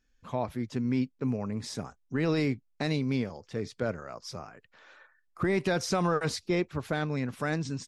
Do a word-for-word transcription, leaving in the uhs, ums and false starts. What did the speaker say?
coffee to meet the morning sun. Really, any meal tastes better outside. Create that summer escape for family and friends and